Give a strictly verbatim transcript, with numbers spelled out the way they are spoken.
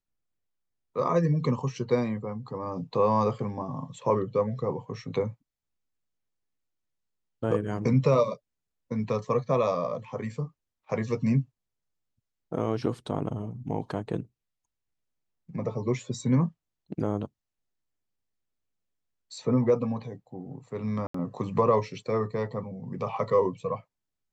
لا عادي، ممكن اخش تاني فاهم، كمان طالما داخل مع اصحابي بتاع ممكن ابقى اخش تاني. طيب يا عم. انت انت اتفرجت على الحريفة، حريفة اتنين؟ اه شفته على موقع كده. ما دخلتوش في السينما؟ لا لا. بس فيلم بجد مضحك، وفيلم كزبرة وششتاوي كده كانوا بيضحكوا قوي بصراحة.